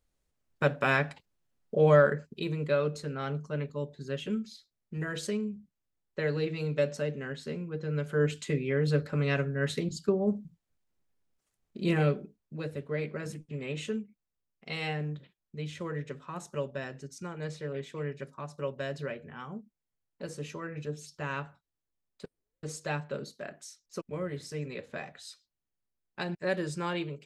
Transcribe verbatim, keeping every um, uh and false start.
cut back, or even go to non-clinical positions. Nursing, they're leaving bedside nursing within the first two years of coming out of nursing school, you know, with a great resignation and the shortage of hospital beds. It's not necessarily a shortage of hospital beds right now. It's a shortage of staff to, to staff those beds. So we're already seeing the effects. And that is not even